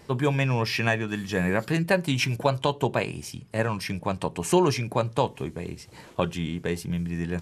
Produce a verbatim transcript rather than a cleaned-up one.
più o meno uno scenario del genere, rappresentanti di cinquantotto paesi, erano cinquantotto, solo cinquantotto i paesi, oggi i paesi membri dell'Unione